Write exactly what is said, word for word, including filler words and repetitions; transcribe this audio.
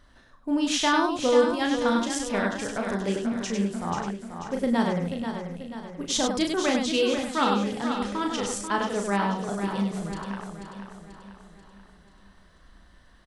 when we shall clothe the unconscious character of the latent dream thought with another name, which shall differentiate it from the unconscious out of the realm of the infinite.